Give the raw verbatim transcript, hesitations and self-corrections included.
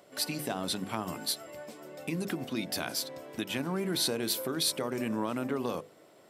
sixty thousand pounds. In the complete test, the generator set is first started and run under load.